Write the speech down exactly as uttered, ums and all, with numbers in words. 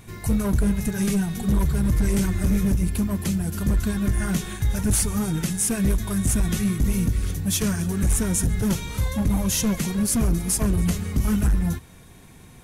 كنا وكانت الأيام كنا وكانت الأيام حبيبتي كما كنا كما كان الحال. هذا السؤال، الإنسان يبقى إنسان به به مشاعر والإحساس الذوق ومعه الشوق والوصال وصالنا ونحن